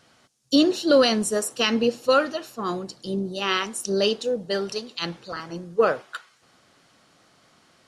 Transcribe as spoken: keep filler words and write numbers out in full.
Influences can be further found in Yang's later building and planning work.